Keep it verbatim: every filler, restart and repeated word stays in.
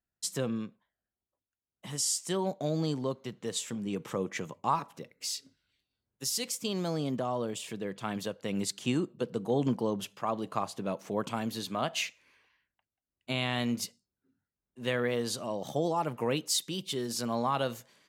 system has still only looked at this from the approach of optics. The sixteen million dollars for their Time's Up thing is cute, but the Golden Globes probably cost about four times as much. And there is a whole lot of great speeches and a lot of